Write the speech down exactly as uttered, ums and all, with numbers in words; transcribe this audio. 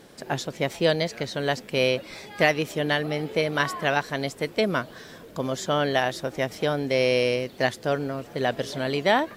Asociaciones que son las que tradicionalmente más trabajan este tema, como son la Asociación de Trastornos de la Personalidad,